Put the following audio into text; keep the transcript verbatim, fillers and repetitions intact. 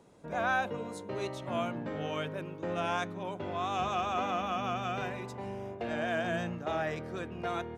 battles which are more than black or white, and I could not